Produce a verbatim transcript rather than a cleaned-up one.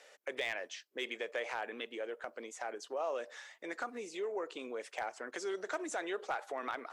advantage maybe that they had and maybe other companies had as well. And the companies you're working with, Catherine, because the companies on your platform, I'm